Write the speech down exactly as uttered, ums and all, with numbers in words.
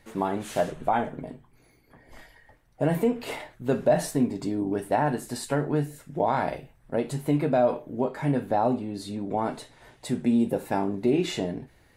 mindset environment. And I think the best thing to do with that is to start with why, right? To think about what kind of values you want to be the foundation